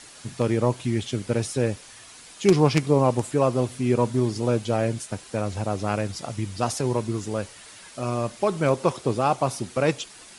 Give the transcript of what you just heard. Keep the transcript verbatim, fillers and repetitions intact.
ktorý roky ešte v drese či už Washington alebo Philadelphia robil zle Giants, tak teraz hrá za Rams, aby im zase urobil zle. Uh, poďme od tohto zápasu preč.